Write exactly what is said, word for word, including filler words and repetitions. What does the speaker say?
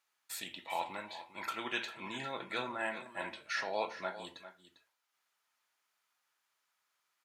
The department included Neil Gilman and Shaul Magid.